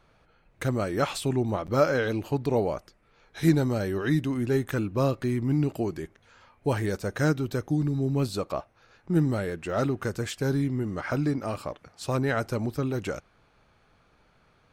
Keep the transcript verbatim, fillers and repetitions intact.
كما يحصل مع بائع الخضروات حينما يعيد إليك الباقي من نقودك وهي تكاد تكون ممزقة، مما يجعلك تشتري من محل آخر صانعة مثلجات.